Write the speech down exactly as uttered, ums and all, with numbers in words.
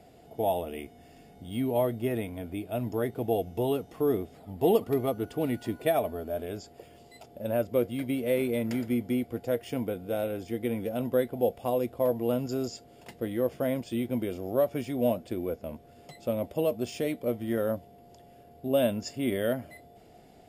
quality. You are getting the unbreakable bulletproof, bulletproof up to twenty-two caliber, that is. And has both U V A and U V B protection, but that is, you're getting the unbreakable polycarb lenses for your frame, so you can be as rough as you want to with them. So I'm going to pull up the shape of your lens here,